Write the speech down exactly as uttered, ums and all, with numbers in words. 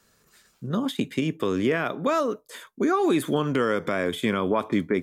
Naughty people, yeah. Well, we always wonder about, you know, what do big